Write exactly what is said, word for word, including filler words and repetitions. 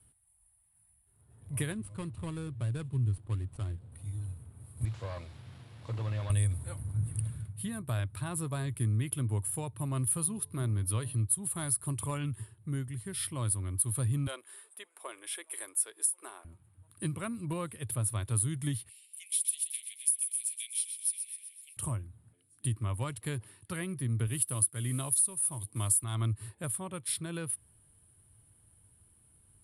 Grenzkontrolle bei der Bundespolizei. Kiel, Mietwagen. Konnte man ja mal nehmen. Ja. Hier bei Pasewalk in Mecklenburg-Vorpommern versucht man mit solchen Zufallskontrollen mögliche Schleusungen zu verhindern. Die polnische Grenze ist nahe. In Brandenburg, etwas weiter südlich, wünscht sich der Ministerpräsident Kontrollen. Dietmar Woidke drängt im Bericht aus Berlin auf Sofortmaßnahmen. Er fordert schnelle